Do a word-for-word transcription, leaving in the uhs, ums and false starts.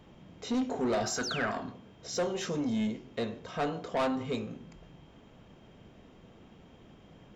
天庫拉斯克朗、生春意 and Tan Thuan Heng.